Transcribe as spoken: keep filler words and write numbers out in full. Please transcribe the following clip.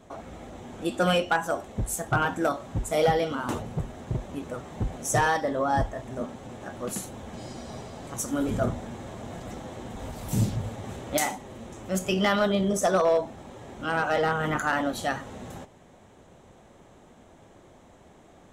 Dito mo ipasok sa pangatlo, sa ilalim ah. Dito. Isa, dalawa, tatlo. Tapos, pasok mo dito. Yan. Tapos tignan mo din sa loob, mga kailangan nakaano siya.